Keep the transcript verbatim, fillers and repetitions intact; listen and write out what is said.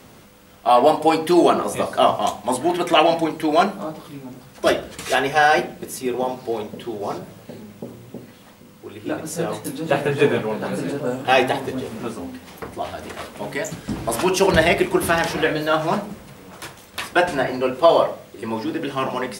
اه واحد فاصلة واحد واحد قصدك. اه اه مظبوط بيطلع واحد فاصلة واحد واحد. اه تقريبا. طيب يعني هاي بتصير واحد فاصلة واحد واحد واللي هي بتساوي تحت الجذر. هاي تحت الجذر بالضبط تطلع هذه. اوكي مظبوط شغلنا هيك. الكل فاهم شو اللي عملناه هون؟ اثبتنا انه الباور اللي موجوده بالهارمونكس